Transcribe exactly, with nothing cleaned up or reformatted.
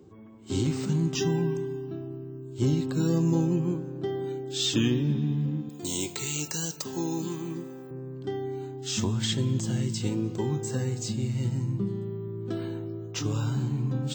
一分钟一个梦，是你给的痛，说声再见不再见，转